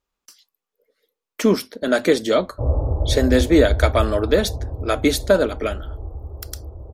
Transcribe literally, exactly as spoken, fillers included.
Just en aquest lloc, se'n desvia cap al nord-est la Pista de la Plana.